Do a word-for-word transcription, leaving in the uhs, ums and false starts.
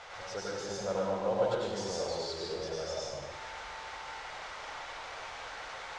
Você acrescentará uma nova dimensão à sua experiência.